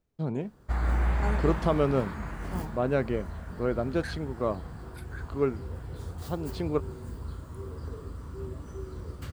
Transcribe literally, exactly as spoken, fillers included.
아니? 그렇다면은 어. 만약에 너의 남자친구가 그걸 한 친구가